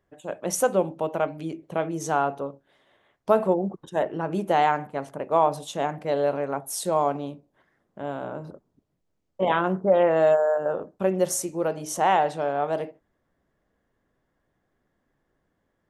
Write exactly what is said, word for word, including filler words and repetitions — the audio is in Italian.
Cioè, è stato un po' travi- travisato. Poi comunque, cioè, la vita è anche altre cose, c'è anche le relazioni, eh, e anche eh, prendersi cura di sé, cioè avere